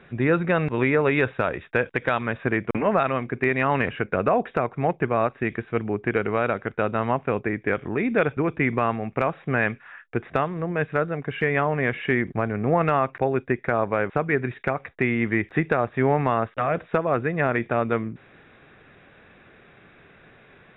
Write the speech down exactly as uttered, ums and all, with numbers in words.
diezgan liela iesaiste. Tā kā mēs arī tur novērojam, ka tie jaunieši ir tāda augstāka motivācija, kas varbūt ir arī vairāk ar tādām apveltīti ar līdera dotībām un prasmēm. Pēc tam nu, mēs redzam, ka šie jaunieši vai nu nonāk politikā vai sabiedriski aktīvi citās jomās. Tā ir savā ziņā arī tāda